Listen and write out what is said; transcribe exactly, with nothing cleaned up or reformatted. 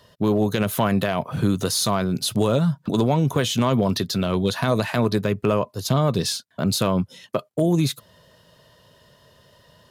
we were going to find out who the Silents were. Well, the one question I wanted to know was how the hell did they blow up the TARDIS and so on. But all these